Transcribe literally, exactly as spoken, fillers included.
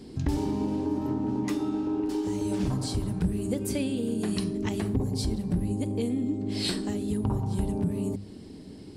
tea. I want you to breathe it in. I want you to breathe.